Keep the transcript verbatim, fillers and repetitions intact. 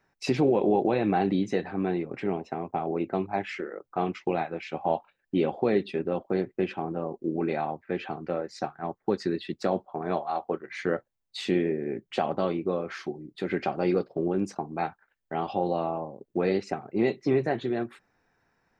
其实我我我也蛮理解他们有这种想法。我一刚开始刚出来的时候，也会觉得会非常的无聊，非常的想要迫切的去交朋友啊，或者是去找到一个属于，就是找到一个同温层吧。然后了，我也想，因为因为在这边。